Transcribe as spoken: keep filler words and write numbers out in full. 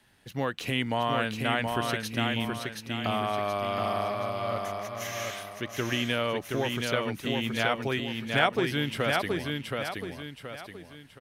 It's more came on, it's more came nine, on for sixteen, nine for sixteen, uh, Victorino, Victorino, four for seventeen, Napoli. Napoli's an interesting Napoli's one. Napoli's an interesting one.